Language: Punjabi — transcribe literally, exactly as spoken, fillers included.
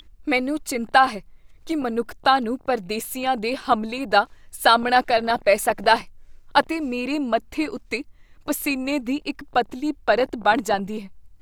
ਮੈਨੂੰ ਚਿੰਤਾ ਹੈ ਕੀ ਮਨੁੱਖਤਾ ਨੂੰ ਪਰਦੇਸੀਆਂ ਦੇ ਹਮਲੇ ਦਾ ਸਾਹਮਣਾ ਕਰਨਾ ਪੈ ਸਕਦਾ ਹੈ ਅਤੇ ਮੇਰੇ ਮੱਥੇ ਉੱਤੇ ਪਸੀਨੇ ਦੀ ਇੱਕ ਪਤਲੀ ਪਰਤ ਬਣ ਜਾਂਦੀ ਹੈ।